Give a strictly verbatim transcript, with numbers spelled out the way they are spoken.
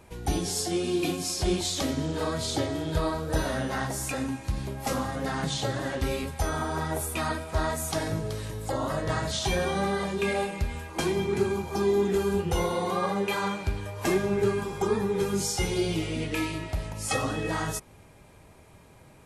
一西一西什诺什诺俄拉森，佛拉舍利法萨法森，佛拉舍耶，呼噜呼噜摩拉，呼噜呼噜西里，嗦拉。